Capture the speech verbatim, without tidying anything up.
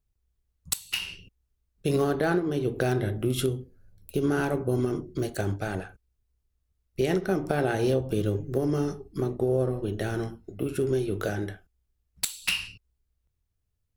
Pingo dano me Uganda ducu gimaro boma me Kampala. Pien Kampala aye obedo boma ma guro wi dano ducu me Uganda.